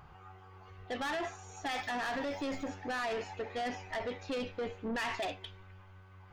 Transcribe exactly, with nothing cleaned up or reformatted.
The following set of abilities describes the player's aptitude with magic.